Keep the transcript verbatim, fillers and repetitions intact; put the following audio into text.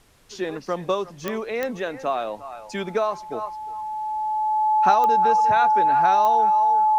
from both Jew and Gentile to the gospel. How did this happen? How